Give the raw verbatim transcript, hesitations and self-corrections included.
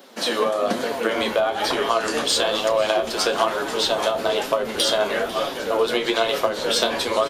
to uh, bring me back to one hundred percent, you know, and I have to say one hundred percent, not ninety-five percent. It was maybe ninety-five percent too much.